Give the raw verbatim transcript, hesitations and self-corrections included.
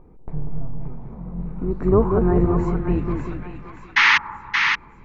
ведь Леха на велосипеде.